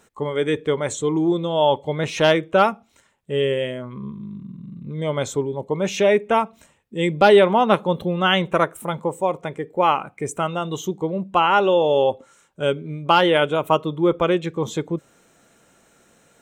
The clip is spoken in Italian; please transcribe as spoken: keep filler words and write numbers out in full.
come vedete ho messo l'uno come scelta, eh, mi ho messo l'uno come scelta. Il Bayern Monaco contro un Eintracht Francoforte, anche qua che sta andando su come un palo. eh, Bayern ha già fatto due pareggi consecutivi